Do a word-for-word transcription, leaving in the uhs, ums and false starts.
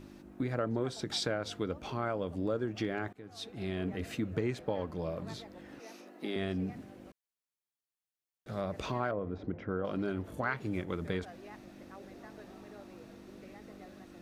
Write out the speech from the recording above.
We had our most success with a pile of leather jackets and a few baseball gloves and a pile of this material, and then whacking it with a baseball.